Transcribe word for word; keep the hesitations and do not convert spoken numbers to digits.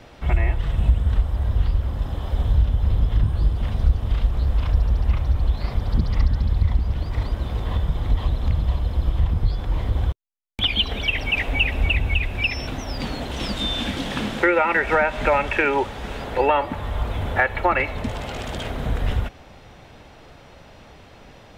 Finance. Through the Hunter's Rest onto the lump at twenty.